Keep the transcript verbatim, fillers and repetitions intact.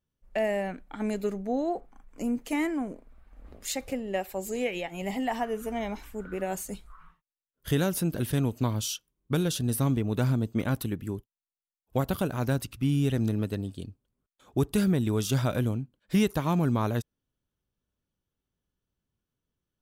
آه عم يضربوه يمكن بشكل فظيع، يعني لهلأ هذا الزلمة محفور براسي. خلال سنة ألفين واثنعش بلش النظام بمداهمة مئات البيوت واعتقل أعداد كبيرة من المدنيين، والتهمة اللي وجهها إلهم هي التعامل مع العصابات